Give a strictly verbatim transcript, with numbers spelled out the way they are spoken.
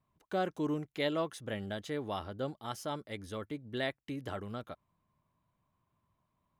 उपकार करून Kellogg's ब्रँडाचें Vahdam Assam exotic black tea धाडूं नाका.